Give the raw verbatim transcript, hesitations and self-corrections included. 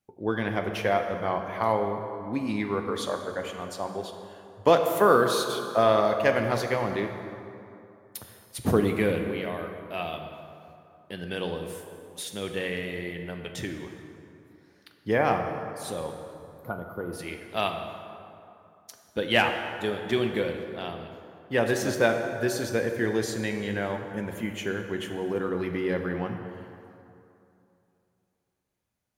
we're going to have a chat about how we rehearse our percussion ensembles. But first, uh, Kevin, how's it going, dude? It's pretty good. We are um, in the middle of snow day number two. Yeah. So, kind of crazy. Um, but yeah, doing doing good. Um, yeah, this is that. This is that. If you're listening, you know, in the future, which will literally be everyone.